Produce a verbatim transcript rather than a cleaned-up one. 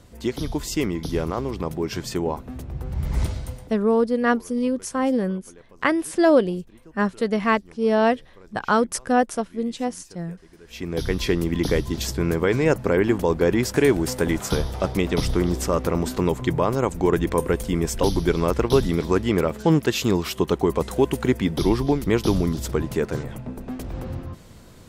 Технику в семьи, где она нужна больше всего. They rode in absolute silence and slowly after they had cleared the outskirts of Winchester. Годовщины окончания Великой Отечественной войны отправили в Болгарию из краевой столицы. Отметим, что инициатором установки баннера в городе-побратиме стал губернатор Владимир Владимиров. Он уточнил, что такой подход укрепит дружбу между муниципалитетами.